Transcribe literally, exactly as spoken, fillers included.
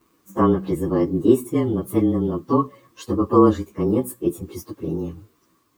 Страны призывают к действиям, нацеленным на то, чтобы положить конец этим преступлениям.